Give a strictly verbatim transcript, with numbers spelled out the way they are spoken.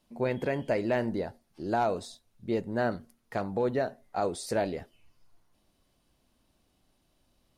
Se encuentra en Tailandia, Laos, Vietnam, Camboya, Australia.